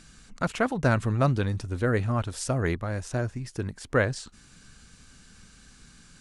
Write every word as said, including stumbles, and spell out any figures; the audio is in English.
I've travelled down from London into the very heart of Surrey by a Southeastern Express.